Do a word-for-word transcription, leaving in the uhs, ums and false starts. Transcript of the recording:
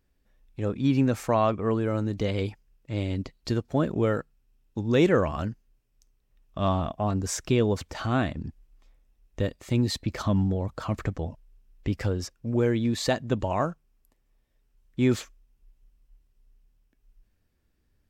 you know, eating the frog earlier in the day, and to the point where later on, uh, on the scale of time, that things become more comfortable, because where you set the bar, you've